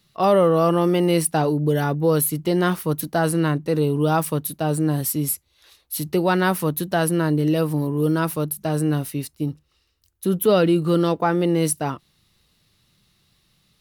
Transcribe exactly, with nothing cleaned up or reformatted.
Ọ rụrụ ọrụ minista ugboro abụọ site n'afọ two thousand three ruo afọ two thousand six, sitekwa n'afọ two thousand eleven ruo n'afọ two thousand fifteen, tutu ọ rigo n'ọkwa minista.